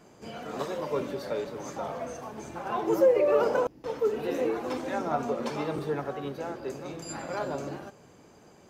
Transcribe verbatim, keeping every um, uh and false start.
Bakit ma-confuse kayo sa mga tao? Ako kasi hindi ko lang ako confuse. Kaya nga, hindi naman sila nakatingin sa atin. Wala lang.